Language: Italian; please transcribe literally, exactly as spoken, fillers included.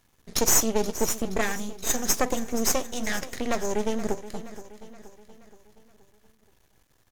successive di questi brani sono state incluse in altri lavori del gruppo.